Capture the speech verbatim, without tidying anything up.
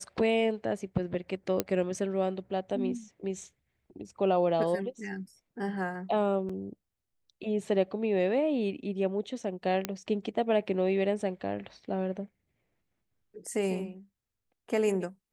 cuentas y pues ver que todo, que no me estén robando plata Mm. mis, mis, mis Los colaboradores. empleados. Ajá. Am, y estaría con mi bebé y iría mucho a San Carlos. ¿Quién quita para que no viviera en San Carlos, la verdad? Sí, qué lindo.